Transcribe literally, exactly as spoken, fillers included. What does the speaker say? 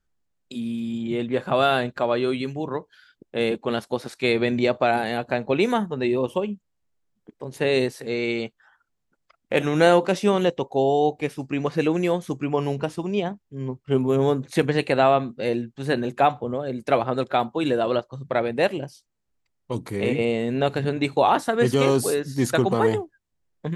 y él viajaba en caballo y en burro eh, con las cosas que vendía para acá en Colima, donde yo soy. Entonces, eh, en una ocasión le tocó que su primo se le unió, su primo nunca se unía, no, su primo siempre se quedaba él, pues, en el campo, ¿no? Él trabajando el campo y le daba las cosas para venderlas. Ok. Eh, en una ocasión dijo, ah, ¿sabes qué? Ellos, Pues te discúlpame, acompaño.